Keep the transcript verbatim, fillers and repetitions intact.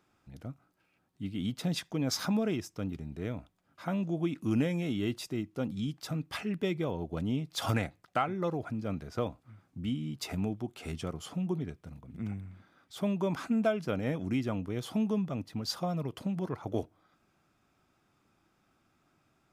이게 이천십구 년 삼월에 있었던 일인데요. 한국의 은행에 예치돼 있던 이천팔백여억 원이 전액 달러로 환전돼서 미 재무부 계좌로 송금이 됐다는 겁니다. 음. 송금 한 달 전에 우리 정부의 송금 방침을 서한으로 통보를 하고